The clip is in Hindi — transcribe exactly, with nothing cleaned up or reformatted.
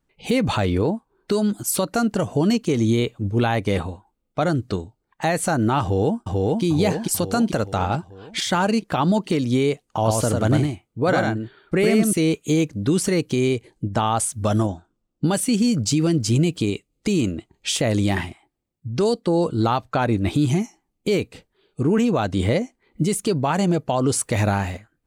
हे भाइयों, तुम स्वतंत्र होने के लिए बुलाए गए हो, परंतु ऐसा ना हो हो कि यह स्वतंत्रता शारीरिक कामों के लिए अवसर बने, वरन प्रेम से एक दूसरे के दास बनो। मसीही जीवन जीने के तीन शैलियां हैं। दो तो लाभकारी नहीं हैं, एक रूढ़िवादी है जिसके बारे में पौलुस कह रहा है,